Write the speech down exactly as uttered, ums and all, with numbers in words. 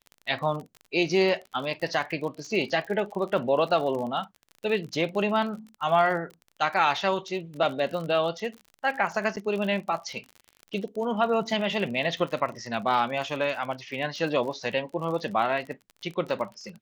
এখন এই যে আমি একটা চাকরি করতেছি, চাকরিটা খুব একটা বড় তা বলবো না। তবে যে পরিমাণ আমার টাকা আসা উচিত বা বেতন দেওয়া উচিত, তার কাছাকাছি পরিমাণে আমি পাচ্ছি। কিন্তু কোনোভাবে হচ্ছে আমি আসলে ম্যানেজ করতে পারতেছি না, বা আমি আসলে আমার যে ফিন্যান্সিয়াল যে অবস্থা, এটা আমি কোনোভাবে হচ্ছে বাড়াইতে ঠিক করতে পারতেছি না।